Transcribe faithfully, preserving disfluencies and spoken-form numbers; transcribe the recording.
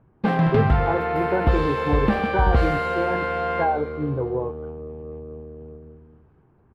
This has returned to his more extravagant style in the work.